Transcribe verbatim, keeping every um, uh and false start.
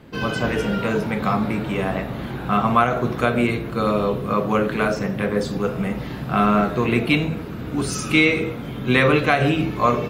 बहुत सारे सेंटर्स में काम भी किया है। आ, हमारा खुद का भी एक वर्ल्ड क्लास सेंटर है सूरत में, आ, तो लेकिन उसके लेवल का ही और